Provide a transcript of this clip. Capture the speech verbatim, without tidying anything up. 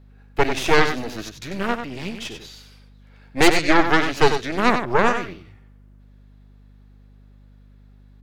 But he shares in this is, do not be anxious. Maybe your version says, do not worry.